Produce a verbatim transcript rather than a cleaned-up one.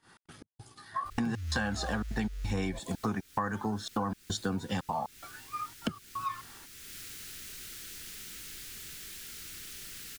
In this sense, everything behaves, including particles, storm systems, and all.